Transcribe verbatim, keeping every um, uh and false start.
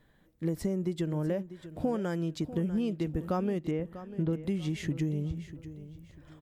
Lesen di jonole, Kona ni chit no hin de be kamete, do di ji shujuin.